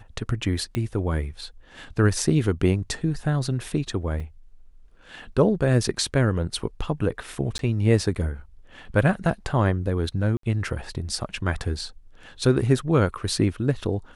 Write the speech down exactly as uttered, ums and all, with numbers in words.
to produce ether waves, the receiver being two thousand feet away. Dolbear's experiments were public fourteen years ago, but at that time there was no interest in such matters, so that his work received little